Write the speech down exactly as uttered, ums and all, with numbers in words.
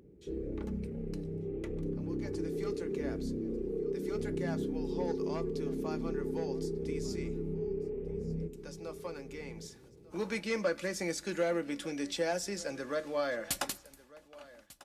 And we'll get to the filter caps. The filter caps will hold up to five hundred volts D C. That's not fun and games. We'll begin by placing a screwdriver between the chassis and the red wire.